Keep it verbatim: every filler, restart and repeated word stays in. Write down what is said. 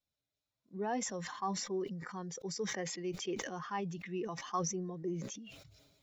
Rise of household incomes also facilitate a high degree of housing mobility.